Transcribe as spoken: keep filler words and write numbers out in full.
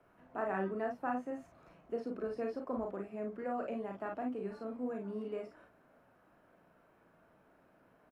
para algunas fases de su proceso, como por ejemplo en la etapa en que ellos son juveniles